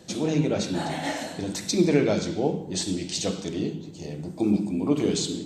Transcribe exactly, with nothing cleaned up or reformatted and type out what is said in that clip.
식으로 해결하신 문제, 이런 특징들을 가지고 예수님의 기적들이 이렇게 묶음 묶음으로 되어 있습니다.